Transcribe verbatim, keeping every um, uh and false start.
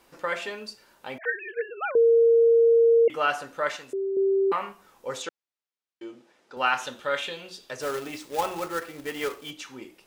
impressions, I Glass Impressions or search YouTube Glass Impressions, as I release one woodworking video each week.